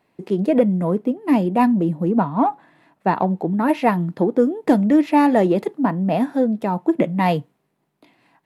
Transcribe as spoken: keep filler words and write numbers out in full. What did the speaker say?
sự kiện gia đình nổi tiếng này đang bị hủy bỏ, và ông cũng nói rằng Thủ tướng cần đưa ra lời giải thích mạnh mẽ hơn cho quyết định này.